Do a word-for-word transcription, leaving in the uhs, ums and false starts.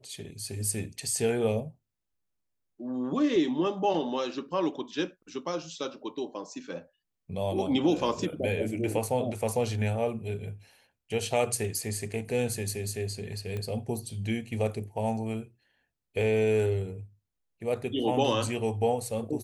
C'est c'est- c'est- tu es sérieux là? Oui, moins bon. Moi, je prends le côté, je, je parle juste là du côté offensif, hein. Non, Au non. niveau offensif, euh, mais de façon, de façon générale, euh, Josh Hart, c'est c'est c'est quelqu'un, c'est c'est c'est c'est c'est c'est un poste deux qui va te prendre, euh, qui va te il prendre rebond, dix hein. rebonds. C'est un poste